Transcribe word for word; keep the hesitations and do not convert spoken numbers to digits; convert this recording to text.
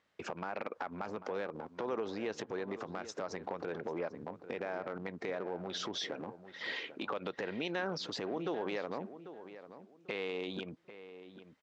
difamar a más no poder, ¿no? Todos los días te podían difamar si estabas en contra del gobierno, ¿no? Era realmente algo muy sucio, ¿no? Y cuando termina su segundo gobierno, eh, y